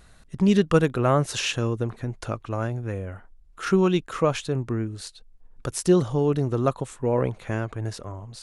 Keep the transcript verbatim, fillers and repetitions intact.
It needed but a glance to show them Kentuck lying there, cruelly crushed and bruised, but still holding the Luck of Roaring Camp in his arms.